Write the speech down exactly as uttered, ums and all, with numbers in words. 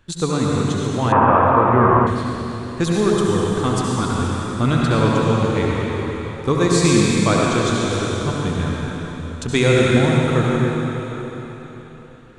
used a language as wide above Europeans. His words were, consequently, unintelligible to Abel, though they seemed, by the gestures that accompanied them, to be uttered more encouragingly